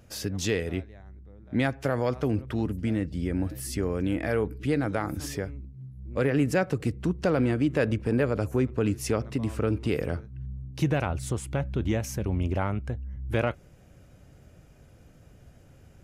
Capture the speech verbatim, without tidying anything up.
Seggeri mi ha travolta un turbine di emozioni, ero piena d'ansia. Ho realizzato che tutta la mia vita dipendeva da quei poliziotti di frontiera. Chi darà il sospetto di essere un migrante verrà